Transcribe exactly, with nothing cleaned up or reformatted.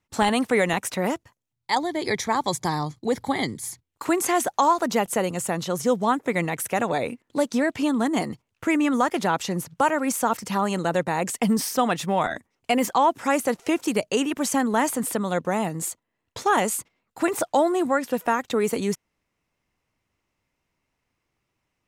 Planning for your next trip? Elevate your travel style with Quince. Quince has all the jet-setting essentials you'll want for your next getaway, like European linen, premium luggage options, buttery soft Italian leather bags, and so much more. And is all priced at fifty to eighty percent less than similar brands. Plus, Quince only works with factories that use